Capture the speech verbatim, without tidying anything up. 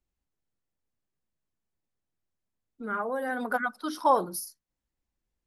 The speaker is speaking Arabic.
معقول انا ما جربتوش خالص.